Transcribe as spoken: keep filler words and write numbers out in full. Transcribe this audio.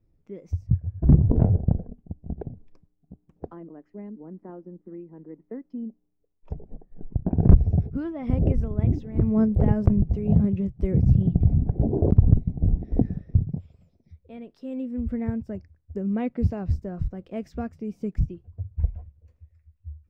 This. I'm LexRam one thousand three hundred thirteen. Who the heck is a LexRam one thousand three hundred thirteen? And it can't even pronounce like the Microsoft stuff, like Xbox three sixty.